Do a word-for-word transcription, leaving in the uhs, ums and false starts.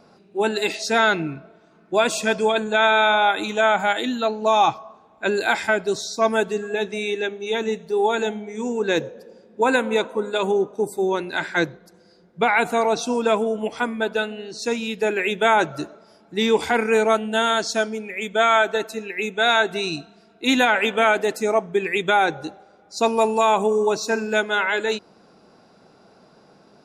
والإحسان، وأشهد أن لا إله إلا الله الأحد الصمد الذي لم يلد ولم يولد ولم يكن له كفوا أحد، بعث رسوله محمدًا سيد العباد ليحرر الناس من عبادة العباد إلى عبادة رب العباد، صلى الله وسلم عليه